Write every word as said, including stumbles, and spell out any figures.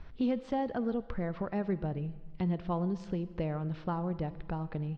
He had said a little prayer for everybody, and had fallen asleep there on the flower-decked balcony.